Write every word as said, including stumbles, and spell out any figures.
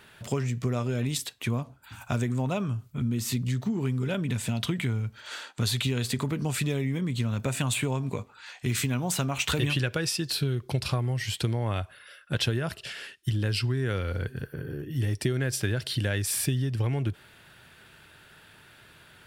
proche du polar réaliste, tu vois, avec Van Damme, mais c'est que du coup Ringo Lam il a fait un truc euh, bah, c'est qu'il est resté complètement fidèle à lui-même et qu'il en a pas fait un surhomme, quoi, et finalement ça marche très et bien. Et puis il a pas essayé de se, contrairement justement à, à Tsui Hark, il l'a joué euh, il a été honnête, c'est-à-dire qu'il a essayé de vraiment de